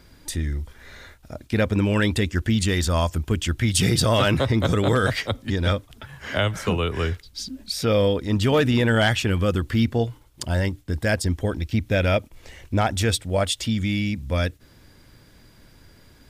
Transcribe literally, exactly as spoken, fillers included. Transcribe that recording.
to uh, get up in the morning, take your P Js off, and put your P Js on and go to work, you know? Absolutely. So enjoy the interaction of other people. I think that that's important to keep that up. Not just watch T V, but